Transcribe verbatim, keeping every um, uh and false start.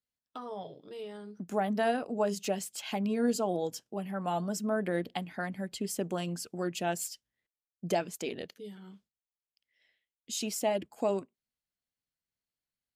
Oh, man. Brenda was just ten years old when her mom was murdered, and her and her two siblings were just devastated. Yeah. She said, quote,